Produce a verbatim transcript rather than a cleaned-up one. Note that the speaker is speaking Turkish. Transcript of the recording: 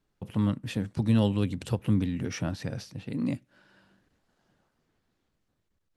Toplumun işte bugün olduğu gibi toplum biliniyor şu an siyasetin şey. Niye?